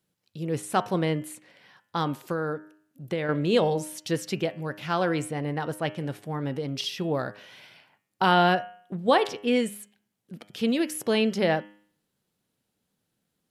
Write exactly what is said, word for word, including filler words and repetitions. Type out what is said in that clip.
you know, supplements um, for their meals just to get more calories in. And that was like in the form of Ensure. Uh, what is, can you explain to